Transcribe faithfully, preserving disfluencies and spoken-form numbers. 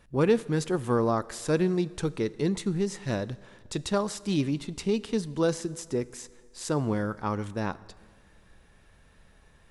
What if Mister Verloc suddenly took it into his head to tell Stevie to take his blessed sticks somewhere out of that?